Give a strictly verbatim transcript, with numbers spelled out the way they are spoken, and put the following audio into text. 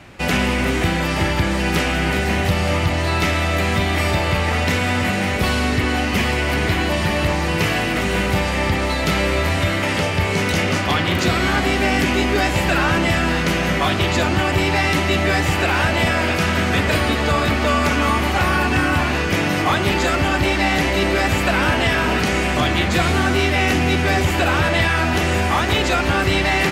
Ogni giorno diventi più estranea, ogni giorno diventi più estranea, mentre tutto intorno frana. Ogni giorno diventi più estranea, ogni giorno diventi più estranea, ogni giorno diventi